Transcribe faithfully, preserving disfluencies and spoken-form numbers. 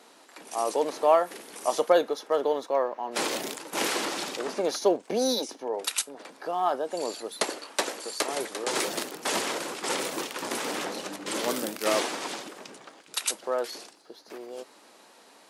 Uh, golden scar. Uh, suppress, suppress golden scar on me. Hey, this thing is so beast, bro. Oh my god, that thing was precise, bro. One thing drop. Suppress. Pistol there.